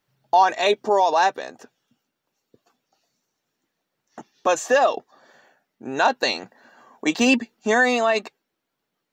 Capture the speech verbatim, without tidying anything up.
on April eleventh. But still, nothing. We keep hearing, like,